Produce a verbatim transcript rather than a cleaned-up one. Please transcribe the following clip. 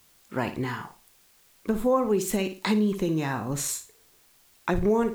right now. Before we say anything else, I want